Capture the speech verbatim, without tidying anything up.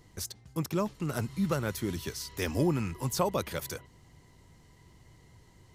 ist und glaubten an Übernatürliches, Dämonen und Zauberkräfte.